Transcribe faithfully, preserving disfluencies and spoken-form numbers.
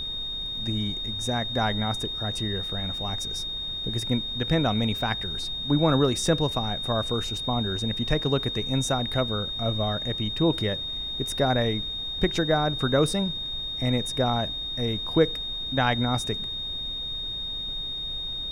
the exact diagnostic criteria for anaphylaxis, because it can depend on many factors. We want to really simplify it for our first responders. And if you take a look at the inside cover of our Epi Toolkit, it's got a picture guide for dosing, and it's got a quick diagnostic